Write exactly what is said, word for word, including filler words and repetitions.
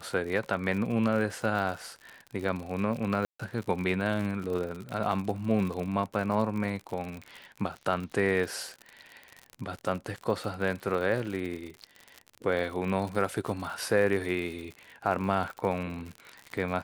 sería también una de esas, digamos, uno, una de esas que combinan lo de ambos mundos, un mapa enorme con bastantes, bastantes cosas dentro de él y pues unos gráficos más serios y armas con que más